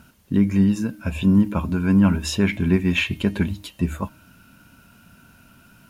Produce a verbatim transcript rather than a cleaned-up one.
L'église a fini par devenir le siège de l'évêché catholique des Forez.